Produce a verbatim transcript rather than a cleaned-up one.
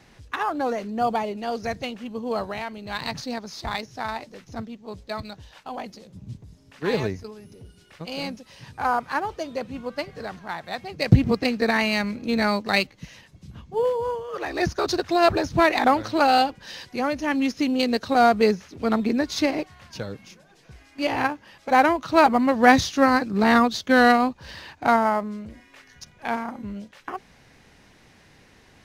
I don't know that nobody knows. I think people who are around me know. I actually have a shy side that some people don't know. Oh, I do. Really? I absolutely do. Okay. And um, I don't think that people think that I'm private. I think that people think that I am, you know, like, woo, like, let's go to the club, let's party. I don't right. club. The only time you see me in the club is when I'm getting a check. Church. Yeah, but I don't club. I'm a restaurant lounge girl. Um, um, I'm